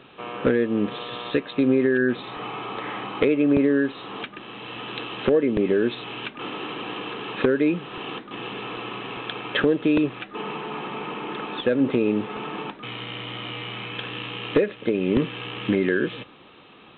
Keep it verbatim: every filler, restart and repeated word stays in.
one hundred sixty meters, eighty meters, forty meters, thirty, twenty, seventeen, fifteen meters,